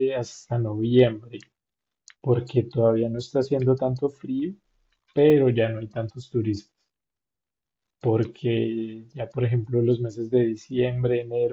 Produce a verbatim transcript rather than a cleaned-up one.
eh, hasta noviembre, porque todavía no está haciendo tanto frío, pero ya no hay tantos turistas. Porque ya, por ejemplo, los meses de diciembre, enero,